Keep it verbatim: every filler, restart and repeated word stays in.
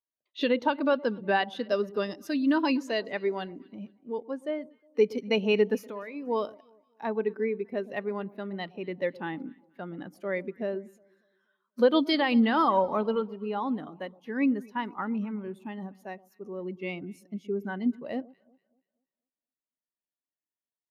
Should I talk about the bad shit that was going on? So you know how you said everyone, what was it? They t- they hated the story? Well, I would agree, because everyone filming that hated their time filming that story, because little did I know, or little did we all know, that during this time, Armie Hammer was trying to have sex with Lily James, and she was not into it.